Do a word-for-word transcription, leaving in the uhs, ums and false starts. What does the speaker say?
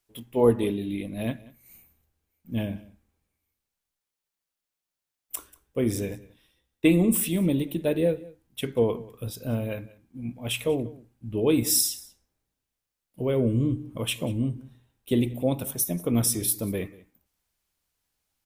tutor dele ali, né? É, pois é. Tem um filme ali que daria, tipo, é, acho que é o dois ou é o um, eu acho que é o um, que ele conta, faz tempo que eu não assisto também.